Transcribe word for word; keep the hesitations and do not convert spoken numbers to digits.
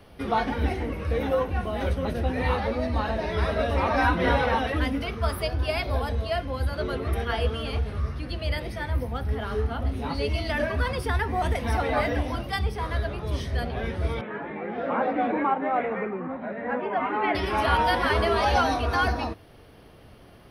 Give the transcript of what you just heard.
Hundred percent किया है, बहुत किया और बहुत ज्यादा बलून खाए भी हैं, क्योंकि मेरा निशाना बहुत खराब था, लेकिन लड़कों का निशाना बहुत अच्छा होता है, तो उनका निशाना कभी छूटता नहीं। मारने वाले अभी सबसे पहले जाकर मारने वाले अंकिता और